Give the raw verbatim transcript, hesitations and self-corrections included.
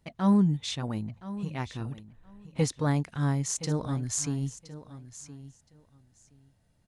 My own showing, he echoed, his blank eyes still on the sea.